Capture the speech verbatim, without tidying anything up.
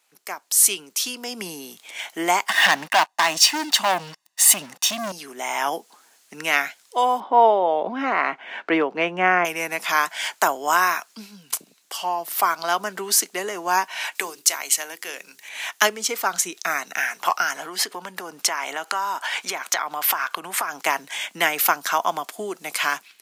กับสิ่งที่ไม่มีและหันกลับไปชื่นชมสิ่งที่มีอยู่แล้วเป็นไงโอ้โหประโยคง่ายๆเนี่ยนะคะแต่ว่าพอฟังแล้วมันรู้สึกได้เลยว่าโดนใจซะเหลือเกินไอ้ไม่ใช่ฟังสิอ่านอ่านเพราะอ่านแล้วรู้สึกว่ามันโดนใจแล้วก็อยากจะเอามาฝากคุณผู้ฟังกันในฟังเขาเอามาพูดนะคะ